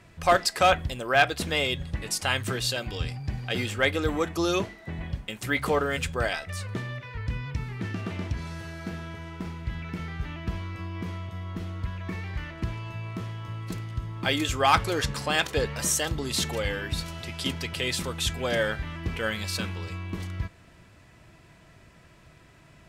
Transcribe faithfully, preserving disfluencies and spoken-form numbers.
Parts cut and the rabbets made, it's time for assembly. I use regular wood glue and three quarter inch brads. I use Rockler's Clamp It assembly squares to keep the casework square during assembly.